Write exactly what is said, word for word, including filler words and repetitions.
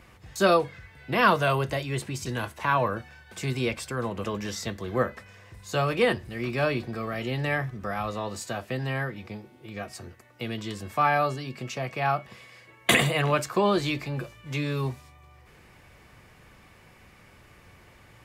So now though, with that U S B C enough power to the external, it'll just simply work. So again, there you go. You can go right in there, browse all the stuff in there. You can, you got some images and files that you can check out. And what's cool is you can do